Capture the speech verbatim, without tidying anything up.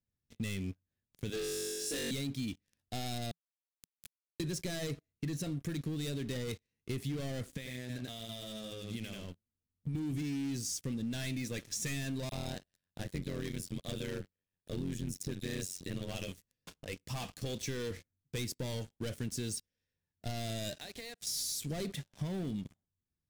name for this Yankee. Uh, this guy, he did something pretty cool the other day. If you are a fan of, you know, movies from the nineties like The Sandlot, I think there were even some other allusions to this in a lot of like pop culture, baseball references. Uh, I K F swiped home